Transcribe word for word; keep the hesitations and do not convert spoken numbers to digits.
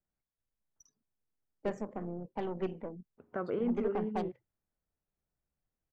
مسلسل كان حلو جدا. طب ايه انتي تحديده كان حلو. قوليلي.